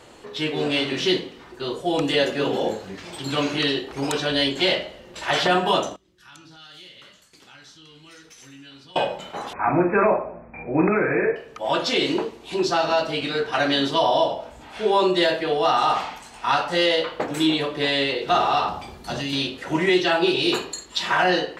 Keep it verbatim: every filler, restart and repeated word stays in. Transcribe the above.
제공해 주신 그 호음대학교 김동필 교무처장님께 다시 한번 감사의 말씀을 올리면서 아무쪼록 오늘 멋진 행사가 되기를 바라면서 호원대학교와 아태문인협회가 아주 이 교류회장이 잘